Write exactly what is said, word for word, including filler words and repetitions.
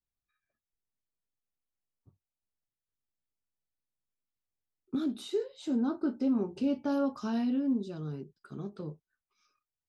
まあ、住所なくても携帯は変えるんじゃないかなと